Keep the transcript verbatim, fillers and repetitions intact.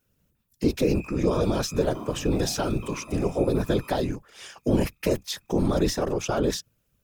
y que incluyó, además de la actuación de Santos y los jóvenes del Cayo, un sketch con Marisa Rosales